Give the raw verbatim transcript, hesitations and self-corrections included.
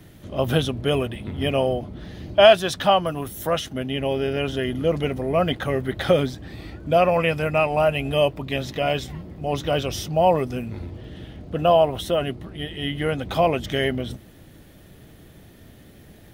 of his ability. You know, as is common with freshmen, you know, there's a little bit of a learning curve because not only are they not lining up against guys, most guys are smaller than, but now all of a sudden you're in the college game. Is